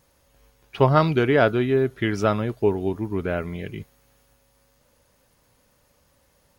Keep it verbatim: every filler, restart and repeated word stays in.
تو هم داری ادای پیرزنای غرغرو رو در میاری.